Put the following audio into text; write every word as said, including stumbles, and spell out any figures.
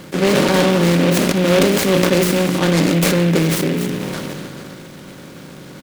This auto-renew is converted to a placement on an interim basis.